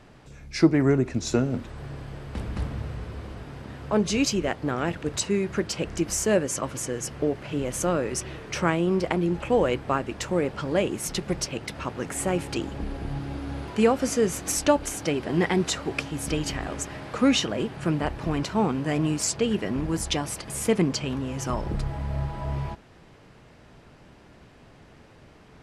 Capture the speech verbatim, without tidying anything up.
should be really concerned. On duty that night were two Protective Service Officers, or P S Os, trained and employed by Victoria Police to protect public safety. The officers stopped Stephen and took his details. Crucially, from that point on, they knew Stephen was just seventeen years old.